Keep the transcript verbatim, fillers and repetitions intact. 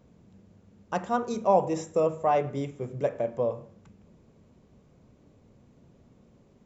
I can't eat all of this Stir Fry beef with Black Pepper